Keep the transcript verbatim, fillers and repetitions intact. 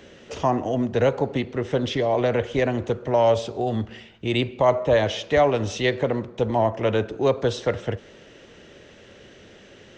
gaan om druk op die provinsiale regering te plaas om hierdie pad te herstel en seker te maak dat dit oop is vir verkeer.